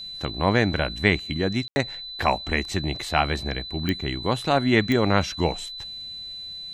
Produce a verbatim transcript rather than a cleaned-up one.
Tog novembra dve hiljadite kao predsjednik Savezne Republike Jugoslavije bio naš gost.